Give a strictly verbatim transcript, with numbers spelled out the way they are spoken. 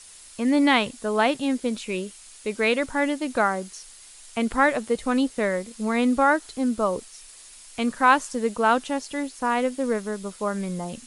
In the night, the light infantry, the greater part of the guards, and part of the twenty-third were embarked in boats, and crossed to the Gloucester side of the river before midnight.